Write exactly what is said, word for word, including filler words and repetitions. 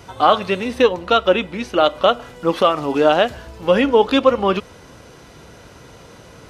आगजनी से उनका करीब बीस लाख का नुकसान हो गया है। वहीं मौके पर मौजूद